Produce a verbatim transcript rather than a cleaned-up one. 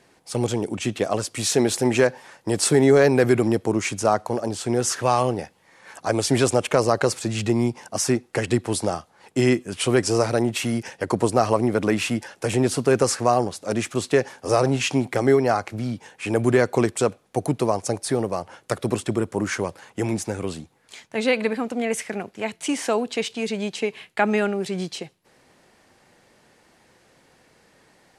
Samozřejmě, určitě, ale spíš si myslím, že něco jiného je nevědomě porušit zákon a něco jiného je schválně. A myslím, že značka zákaz předjíždění asi každý pozná. I člověk ze zahraničí jako pozná hlavní vedlejší, takže něco to je ta schválnost. A když prostě zahraniční kamionák ví, že nebude jakkoliv třeba pokutován, sankcionován, tak to prostě bude porušovat. Jemu nic nehrozí. Takže kdybychom to měli shrnout, jaký jsou čeští řidiči kamionů řidiči?